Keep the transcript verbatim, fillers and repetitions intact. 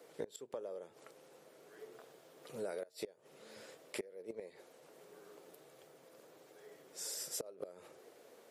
en su palabra. La gracia que redime, salva